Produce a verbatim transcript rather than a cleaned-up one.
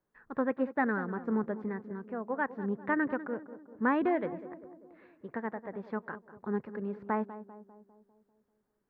お届けしたのは松本千夏の今日ごがつみっかの曲マイルールでした。いかがだったでしょうか。この曲にスパイス